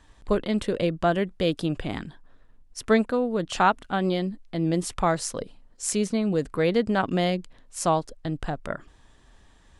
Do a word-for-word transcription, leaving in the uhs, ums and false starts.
Put into a buttered baking pan. Sprinkle with chopped onion and minced parsley, seasoning with grated nutmeg, salt, and pepper.